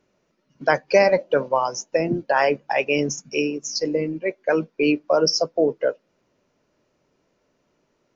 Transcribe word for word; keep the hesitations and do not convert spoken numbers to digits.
The character was then typed against a cylindrical paper supporter.